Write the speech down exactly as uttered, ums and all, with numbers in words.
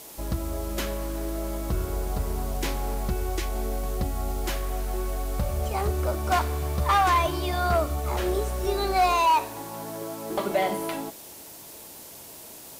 Coco, how are you? I miss you. All the best.